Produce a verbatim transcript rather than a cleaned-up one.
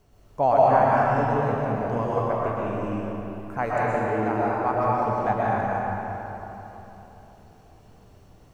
ก่อนหน้านั้นก็ดูแต่งตัวปกติดีใครจะไปรู้ล่ะว่าเขาคิดแบบนั้น